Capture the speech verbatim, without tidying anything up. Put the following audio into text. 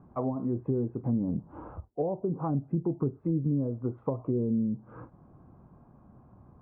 I want your serious opinion. Oftentimes, people perceive me as this fucking